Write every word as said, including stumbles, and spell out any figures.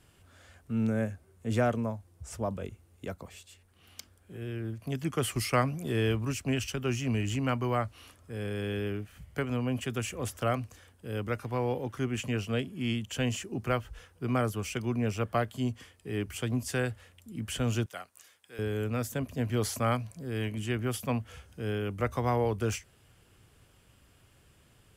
ziarno słabej jakości. Nie tylko susza. Wróćmy jeszcze do zimy. Zima była w pewnym momencie dość ostra. Brakowało okrywy śnieżnej i część upraw wymarzło, szczególnie rzepaki, pszenice i pszeniżyta. Następnie wiosna, gdzie wiosną brakowało deszczu.